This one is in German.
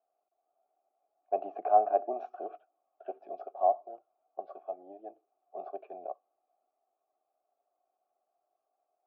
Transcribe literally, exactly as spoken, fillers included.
Wenn diese Krankheit uns trifft, trifft sie unsere Partner, unsere Familien, unsere Kinder.